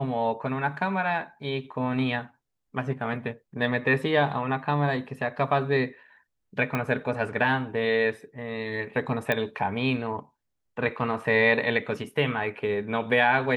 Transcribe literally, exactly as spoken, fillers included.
como con una cámara y con I A, básicamente. Le metes I A a una cámara y que sea capaz de reconocer cosas grandes, eh, reconocer el camino, reconocer el ecosistema, y que no vea agua